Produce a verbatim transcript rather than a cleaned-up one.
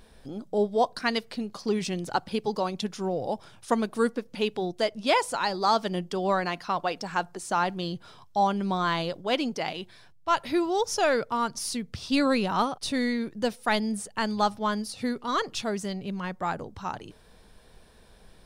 Or what kind of conclusions are people going to draw from a group of people that, yes, I love and adore and I can't wait to have beside me on my wedding day, but who also aren't superior to the friends and loved ones who aren't chosen in my bridal party?